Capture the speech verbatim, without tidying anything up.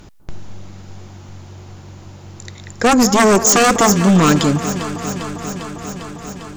Как сделать сайт из бумаги?